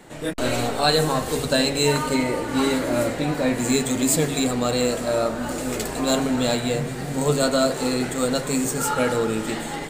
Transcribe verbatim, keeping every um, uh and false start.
आज हम आपको बताएंगे कि ये पिंक आई डिज़ीज़ जो रिसेंटली हमारे इन्वायरमेंट में आई है, बहुत ज़्यादा जो है ना तेज़ी से स्प्रेड हो रही थी।